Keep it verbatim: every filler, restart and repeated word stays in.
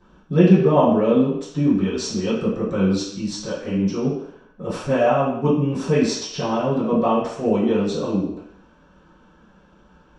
Lady Barbara looked dubiously at the proposed Easter angel, a fair, wooden-faced child of about four years old.